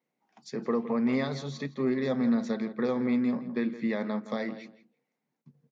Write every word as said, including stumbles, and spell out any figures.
Se proponía sustituir y amenazar el predominio del Fianna Fáil.